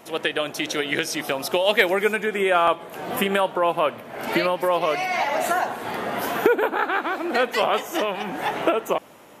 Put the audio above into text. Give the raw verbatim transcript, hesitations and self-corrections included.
It's what they don't teach you at U S C Film School. Okay, we're gonna do the uh, female bro hug. Female bro hug. Yeah, what's up? That's awesome. That's awesome.